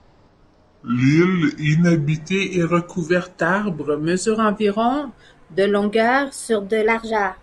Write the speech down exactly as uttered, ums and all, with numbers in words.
L'île, inhabitée et recouverte d'arbres, mesure environ de longueur sur de largeur.